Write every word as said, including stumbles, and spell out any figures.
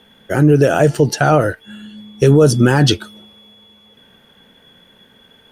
under the Eiffel Tower. It was magical.